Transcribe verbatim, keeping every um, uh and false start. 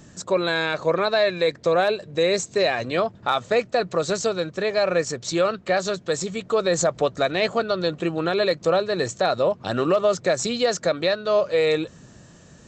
Con la jornada electoral de este año, afecta el proceso de entrega-recepción, caso específico de Zapotlanejo, en donde el Tribunal Electoral del Estado anuló dos casillas, cambiando el